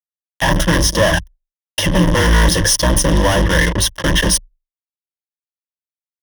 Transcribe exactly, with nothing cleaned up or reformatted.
After his death, Kippenberger's extensive library was purchased